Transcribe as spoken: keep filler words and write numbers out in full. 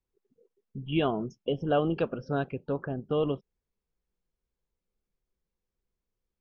Jones es la única persona que toca en todos los